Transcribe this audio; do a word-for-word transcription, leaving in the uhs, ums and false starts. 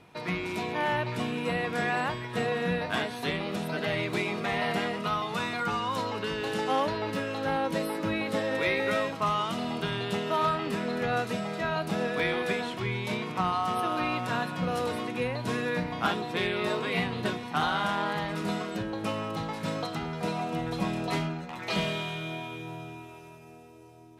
Be happy ever after. And since the day we met, and though we're older, older love is sweeter. We grow fonder, fonder of each other. We'll be sweethearts, sweethearts close together until the end of time.